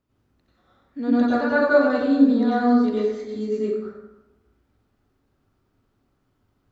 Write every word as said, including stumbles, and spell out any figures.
Ну тогда говори меня узбекский язык.